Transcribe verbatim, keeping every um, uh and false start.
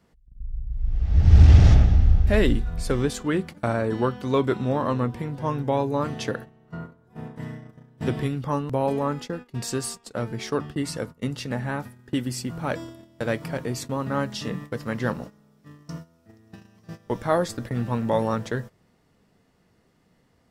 Hey, so this week I worked a little bit more on my ping pong ball launcher. The ping pong ball launcher consists of a short piece of inch and a half P V C pipe that I cut a small notch in with my Dremel. What powers the ping pong ball launcher